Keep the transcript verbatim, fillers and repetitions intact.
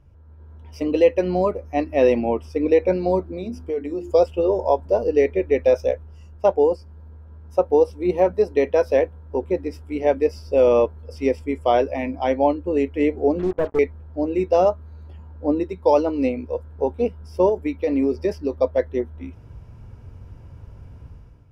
Singleton mode and array mode. Singleton mode means produce first row of the related data set. Suppose suppose we have this data set. Okay, this we have this uh, C S V file, and I want to retrieve only the date, only the only the column name of. Okay, so we can use this lookup activity.